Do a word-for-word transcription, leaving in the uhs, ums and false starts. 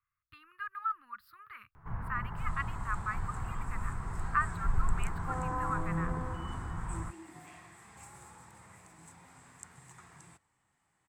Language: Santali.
ᱴᱤᱢ ᱫᱚ ᱱᱚᱣᱟ ᱢᱚᱨᱥᱩᱢ ᱨᱮ ᱥᱟᱹᱨᱤᱜᱮ ᱟᱹᱰᱤ ᱱᱟᱯᱟᱭ ᱠᱚ ᱠᱷᱮᱞ ᱟᱠᱟᱱᱟ ᱟᱨ ᱡᱚᱛᱚ ᱢᱮᱪ ᱠᱚ ᱡᱤᱛᱟᱹᱣ ᱟᱠᱟᱱᱟ।